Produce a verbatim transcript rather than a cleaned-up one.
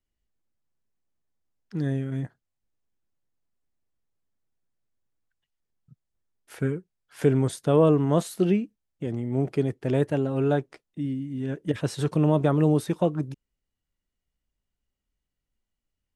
ايوه ايوه. في في المستوى المصري، يعني ممكن التلاتة اللي اقول لك ي- يحسسوك ان هم بيعملوا موسيقى